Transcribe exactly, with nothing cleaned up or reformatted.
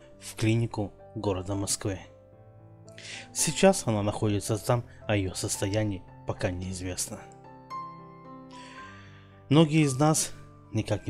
в клинику города Москвы. Сейчас она находится там, а ее состояние пока неизвестно. Многие из нас никак не